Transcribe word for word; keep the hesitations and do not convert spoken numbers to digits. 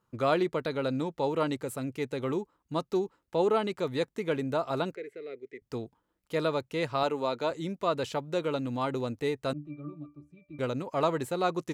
ಗಾಳಿಪಟಗಳನ್ನು ಪೌರಾಣಿಕ ಸಂಕೇತಗಳು ಮತ್ತು ಪೌರಾಣಿಕ ವ್ಯಕ್ತಿಗಳಿಂದ ಅಲಂಕರಿಸಲಾಗುತ್ತಿತ್ತು, ಕೆಲವಕ್ಕೆ ಹಾರುವಾಗ ಇಂಪಾದ ಶಬ್ದಗಳನ್ನು ಮಾಡುವಂತೆ ತಂತಿಗಳು ಮತ್ತು ಸೀಟಿಗಳನ್ನು ಅಳವಡಿಸಲಾಗುತ್ತಿತ್ತು.